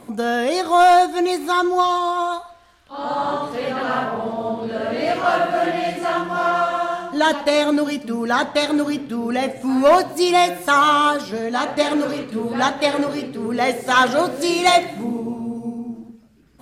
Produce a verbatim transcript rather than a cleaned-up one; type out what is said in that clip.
Et revenez à moi. Entrez dans la ronde et revenez à moi. La terre nourrit tout, la terre nourrit tout, les fous aussi les sages. La terre nourrit tout, la terre nourrit tout, les sages aussi les fous.